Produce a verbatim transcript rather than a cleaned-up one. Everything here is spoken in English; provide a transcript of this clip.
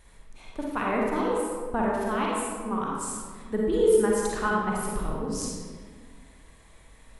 The fireflies, butterflies, moths. The bees must come, I suppose.